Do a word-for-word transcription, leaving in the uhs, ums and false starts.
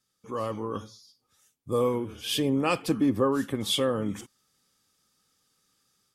driver, though, seemed not to be very concerned.